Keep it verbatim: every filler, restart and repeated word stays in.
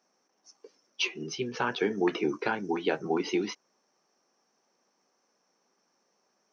全尖沙咀每條街每日每小時